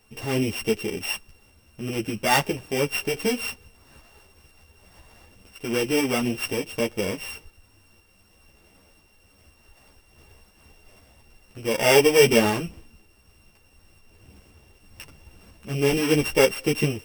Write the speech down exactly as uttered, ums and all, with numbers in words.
tiny stitches. I'm going to do back and forth stitches. Just a regular running stitch like this. And go all the way down. And then you're going to start stitching